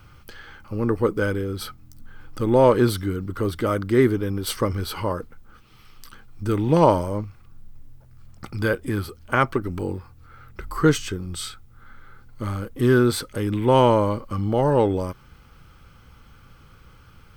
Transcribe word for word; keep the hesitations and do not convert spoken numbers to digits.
I wonder what that is. The law is good because God gave it and it's from his heart. The law that is applicable to Christians uh, is a law, a moral law,